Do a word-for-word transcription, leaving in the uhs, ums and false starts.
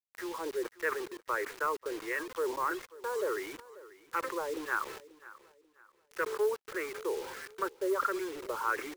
two hundred seventy-five thousand yen per month salary. Apply now. Sa post na ito, masaya kaming ibahagi